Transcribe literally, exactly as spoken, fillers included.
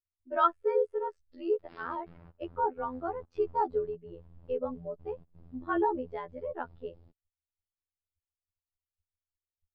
ବ୍ରସେଲ୍ସର street art ଏକ ରଙ୍ଗର ଛିଟା ଯୋଡ଼ି ଦିଏ ଏବଂ ମୋତେ ଭଲ ମିଜାଜରେ ରଖେ।